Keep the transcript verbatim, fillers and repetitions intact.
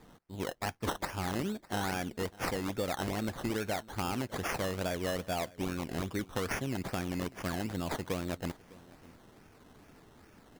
at this time. Um, it's, so you go to I am a theater dot com. It's a show that I wrote about being an angry person and trying to make friends and also growing up in